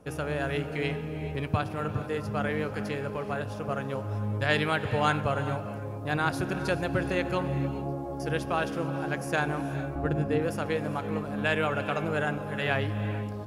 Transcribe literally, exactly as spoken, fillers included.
സഭയെ അറിയിക്കുകയും പിന്നെ പാസ്റ്ററിനോട് പ്രത്യേകിച്ച് പറയുകയൊക്കെ ചെയ്തപ്പോൾ പാസ്റ്റർ പറഞ്ഞു ധൈര്യമായിട്ട് പോകാൻ പറഞ്ഞു. ഞാൻ ആശുപത്രിയിൽ ചെന്നപ്പോഴത്തേക്കും സുരേഷ് പാസ്റ്ററും അലക്സാനും ഇവിടുത്തെ ദൈവസഭയിൽ നിന്ന് മക്കളും എല്ലാവരും അവിടെ കടന്നു വരാൻ ഇടയായി.